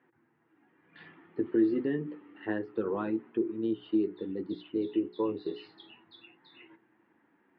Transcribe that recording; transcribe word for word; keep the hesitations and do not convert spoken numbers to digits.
The President has the right to initiate the legislative process.